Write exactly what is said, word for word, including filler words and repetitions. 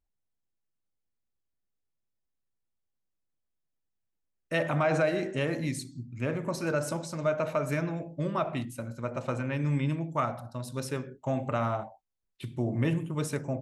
É, mas aí é isso. Leve em consideração que você não vai estar fazendo uma pizza, né? Você vai estar fazendo aí no mínimo quatro. Então, se você comprar, tipo, mesmo que você compre